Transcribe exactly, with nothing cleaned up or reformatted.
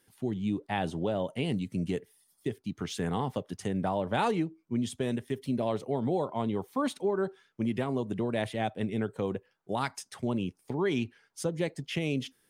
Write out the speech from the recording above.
for you as well. And you can get fifty percent off up to ten dollars value when you spend fifteen dollars or more on your first order when you download the DoorDash app and enter code locked twenty-three. Subject to change.